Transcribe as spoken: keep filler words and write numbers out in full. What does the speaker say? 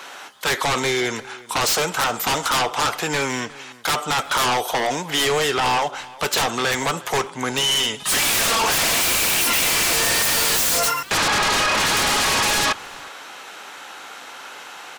แต่ก่อนอื่นขอเชิญฐานฟังข่าวภาคที่หนึ่งกับนักข่าวของ วี โอ เอ ลาวประจำแรงวันพุธมื้อนี้